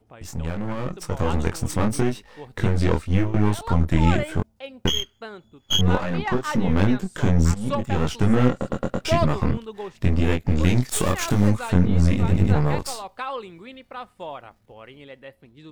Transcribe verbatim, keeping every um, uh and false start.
zwanzigsten Januar zweitausendsechsundzwanzig können Sie auf julius punkt de für nur einen kurzen Moment können Sie mit Ihrer Stimme Unterschied machen. Den direkten Link zur Abstimmung finden Sie in den Notes.